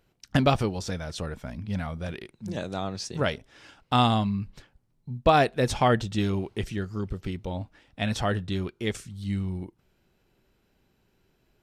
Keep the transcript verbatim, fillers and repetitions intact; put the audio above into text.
And Buffett will say that sort of thing, you know, that it, yeah, the honesty, right? Um, but that's hard to do if you're a group of people, and it's hard to do if you